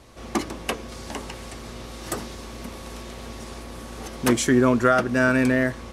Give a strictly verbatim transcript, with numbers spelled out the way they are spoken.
Make sure you don't drop it down in there.